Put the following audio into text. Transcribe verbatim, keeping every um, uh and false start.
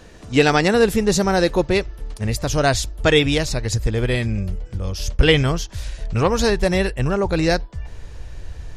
Y en la mañana del fin de semana de COPE, en estas horas previas a que se celebren los plenos, nos vamos a detener en una localidad